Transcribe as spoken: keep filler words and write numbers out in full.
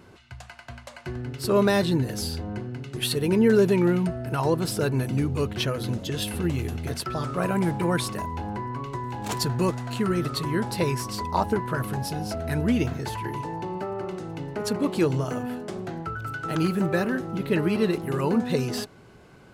So imagine this. You're sitting in your living room, and all of a sudden a new book chosen just for you gets plopped right on your doorstep. It's a book curated to your tastes, author preferences, and reading history. It's a book you'll love. And even better, you can read it at your own pace